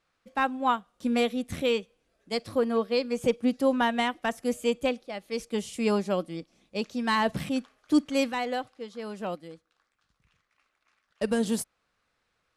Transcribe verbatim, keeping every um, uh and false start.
pas moi qui mériterais d'être honorée, mais c'est plutôt ma mère parce que c'est elle qui a fait ce que je suis aujourd'hui et qui m'a appris toutes les valeurs que j'ai aujourd'hui. Eh ben, je